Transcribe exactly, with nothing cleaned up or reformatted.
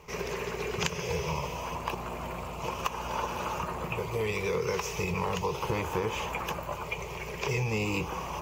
But there you go, that's the marbled crayfish in the